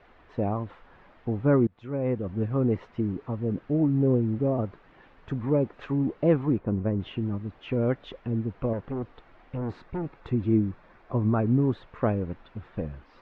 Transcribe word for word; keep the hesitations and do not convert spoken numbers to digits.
self, or very dread of the honesty of an all-knowing God to break through every convention of the church and the pulpit and speak to you of my most private affairs.